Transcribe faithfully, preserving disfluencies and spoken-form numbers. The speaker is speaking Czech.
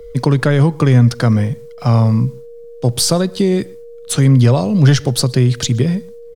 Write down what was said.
několika jeho klientkami. Um, popsali ti, co jim dělal? Můžeš popsat jejich příběhy?